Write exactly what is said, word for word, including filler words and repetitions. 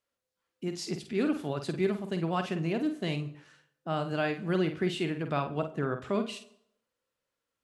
It's it's beautiful. It's a beautiful thing to watch. And the other thing uh, that I really appreciated about what their approach